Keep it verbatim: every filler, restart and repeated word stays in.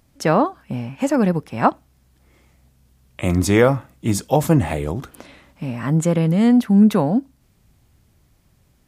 죠? 예, 해석을 해볼게요. Anzia is often hailed. 예, 안젤레는 종종